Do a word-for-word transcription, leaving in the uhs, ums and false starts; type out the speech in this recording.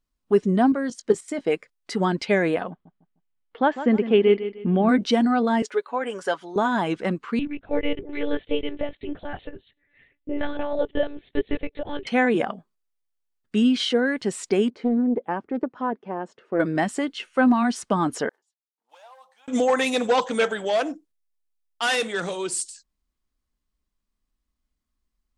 with numbers specific to Ontario. Plus indicated more generalized recordings of live and pre-recorded real estate investing classes, not all of them specific to Ontario. Be sure to stay tuned after the podcast for a message from our sponsor. Well, good morning and welcome everyone. I am your host,